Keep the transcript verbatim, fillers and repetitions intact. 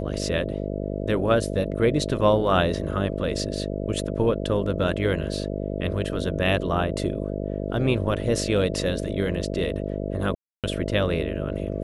I said. There was that greatest of all lies in high places, which the poet told about Uranus, and which was a bad lie too. I mean what Hesiod says that Uranus did, and how Cronos retaliated on him.